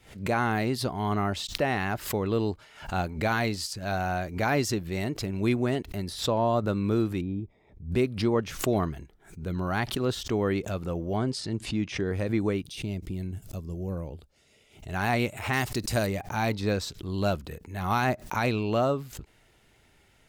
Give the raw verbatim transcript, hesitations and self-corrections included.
guys on our staff for a little uh, guys uh, guys event, and we went and saw the movie Big George Foreman, the miraculous story of the once and future heavyweight champion of the world. And I have to tell you, I just loved it. Now, I, I love